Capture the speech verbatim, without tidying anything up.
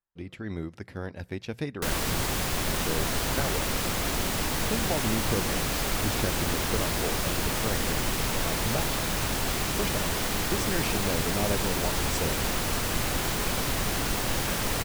to remove the current F H F A directory. So, now what? Think of all the new programs this testing was put on hold under the current year. I'll come back. First off, listeners should know that not everyone wants to say